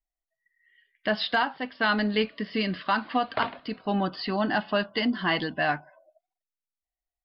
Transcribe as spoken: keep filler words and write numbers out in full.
Das Staatsexamen legte sie in Frankfurt ab, die Promotion erfolgte in Heidelberg.